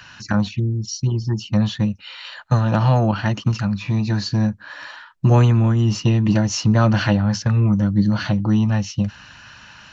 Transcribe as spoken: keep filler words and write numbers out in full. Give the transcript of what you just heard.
想去试一试潜水，嗯、然后我还挺想去就是摸一摸一些比较奇妙的海洋生物的，比如海龟那些。